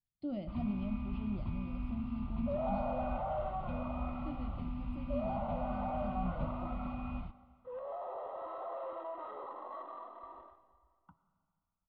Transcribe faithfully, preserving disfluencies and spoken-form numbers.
对，它里面不是演那个疯批公主吗？对对对，它最近也好像在那个